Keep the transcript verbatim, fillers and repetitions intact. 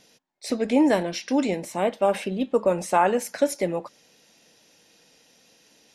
Zu Beginn seiner Studienzeit war Felipe González Christdemokrat.